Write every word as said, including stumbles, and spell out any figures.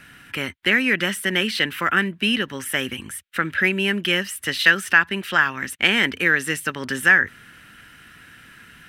They're your destination for unbeatable savings, from premium gifts to show-stopping flowers and irresistible dessert.